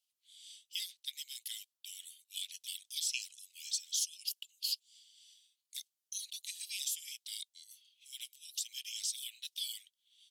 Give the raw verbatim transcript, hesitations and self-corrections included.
Ja nimen käyttöön vaaditaan asianomaisen suostumus. Ja on toki hyviä syitä, joiden vuoksi mediassa annetaan